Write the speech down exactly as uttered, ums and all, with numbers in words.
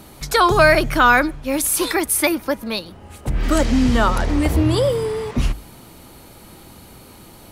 Don't worry, Carm. Your secret's safe with me. But not with me.